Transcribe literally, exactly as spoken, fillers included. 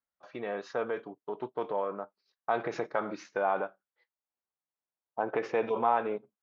fine serve tutto, tutto torna, anche se cambi strada, anche se domani